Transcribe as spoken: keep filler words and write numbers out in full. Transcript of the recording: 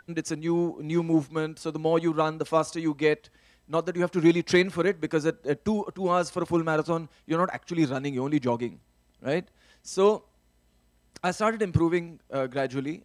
it's a new new movement, so the more you run, the faster you get. Not that you have to really train for it, because at, at two, two hours for a full marathon, you're not actually running, you're only jogging, right? So I started improving uh, gradually,